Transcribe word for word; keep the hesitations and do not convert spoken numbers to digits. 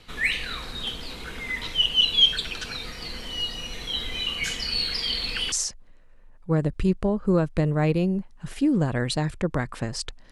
Where the people who have been writing a few letters after breakfast